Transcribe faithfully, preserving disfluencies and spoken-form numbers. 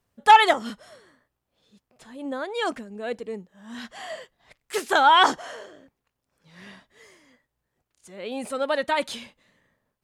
誰だ？一体何を考えてるんだ？くそ！全員その場で待機。